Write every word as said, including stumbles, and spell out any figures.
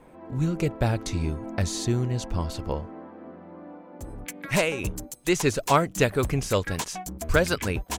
We'll get back to you as soon as possible. Hey, this is Art Deco Consultants. Presently,